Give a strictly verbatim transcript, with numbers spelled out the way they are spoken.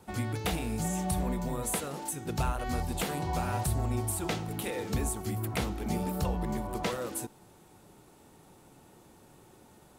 We were kings, twenty-one sunk to the bottom of the drink by twenty-two. We carried misery for company before we knew the world.